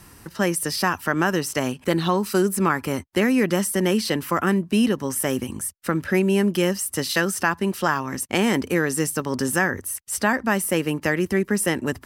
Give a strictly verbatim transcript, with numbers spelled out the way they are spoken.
place to shop for Mother's Day than Whole Foods Market. They're your destination for unbeatable savings, from premium gifts to show-stopping flowers and irresistible desserts. Start by saving thirty-three percent with